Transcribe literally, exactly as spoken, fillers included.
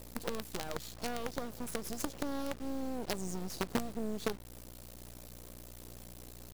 So Fleisch. Äh, ich habe fast auf Süßigkeiten, also sowas wie Kuchen, Chips.